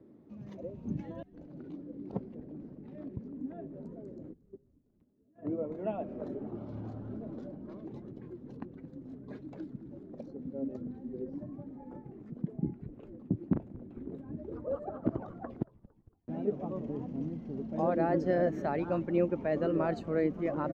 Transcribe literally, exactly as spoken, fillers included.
और आज सारी कंपनियों के पैदल मार्च हो रही थी। आप